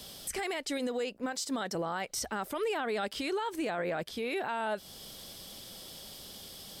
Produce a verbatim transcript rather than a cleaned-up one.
This came out during the week, much to my delight, uh, from the R E I Q. Love the R E I Q. Uh,